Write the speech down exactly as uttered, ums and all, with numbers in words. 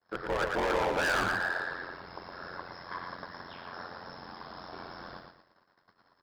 before I tore it all down.